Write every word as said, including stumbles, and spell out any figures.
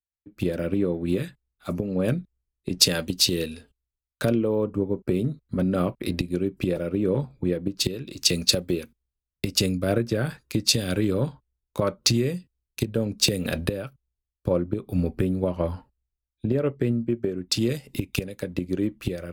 pyeraryo wiye abongwen i ceng abicel, ka lo dwogo piny manok i digri pyeraryo wiye abicel i ceng cabit. I ceng baraja ki ceng aryo kot tye ki dong ceng adek pol be umo piny woko. Lyeto piny bebedo tye i kine ka digri pyeraryo